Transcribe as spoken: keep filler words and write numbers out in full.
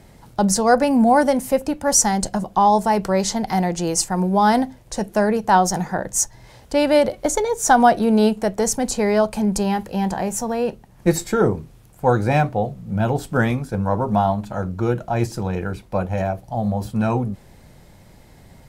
absorbing more than fifty percent of all vibration energies from one to thirty thousand hertz. David, isn't it somewhat unique that this material can damp and isolate? It's true. For example, metal springs and rubber mounts are good isolators but have almost no